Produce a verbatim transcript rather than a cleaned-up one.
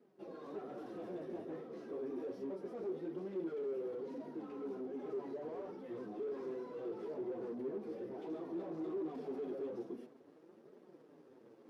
Parce que ça, je vous ai donné le... On a, on a, on a, on a un projet de faire beaucoup de...